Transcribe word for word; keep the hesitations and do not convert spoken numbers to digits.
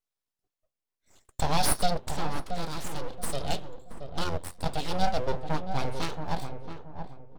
Does dim clod yn y ffenitr, ond dydy hynny ddim yn broblem fawr.